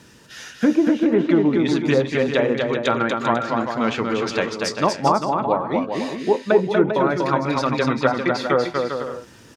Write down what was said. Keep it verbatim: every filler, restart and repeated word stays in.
Who gives a shit if Google uses pedestrian data to put dynamic pricing on commercial real estate? It's not my worry. What maybe to advise companies on demographics for